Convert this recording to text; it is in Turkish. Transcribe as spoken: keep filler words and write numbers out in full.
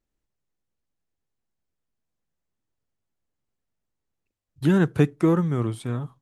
Yani pek görmüyoruz ya.